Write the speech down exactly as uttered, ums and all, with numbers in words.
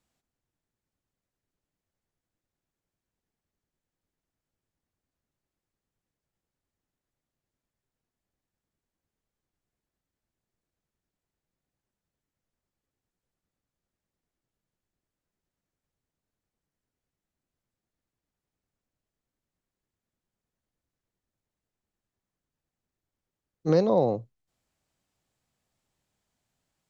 Mais non.